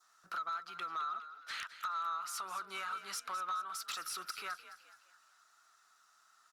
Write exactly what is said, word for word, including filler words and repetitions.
provádí doma a jsou hodně, hodně spojováno s předsudky a